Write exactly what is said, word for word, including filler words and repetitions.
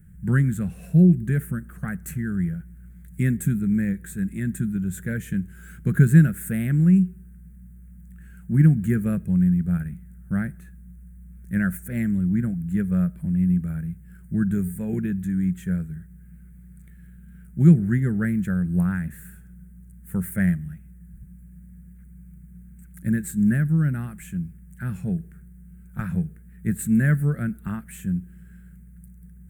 brings a whole different criteria into the mix and into the discussion. Because in a family, we don't give up on anybody, right? In our family, we don't give up on anybody. We're devoted to each other. We'll rearrange our life for family. And it's never an option, I hope, I hope, it's never an option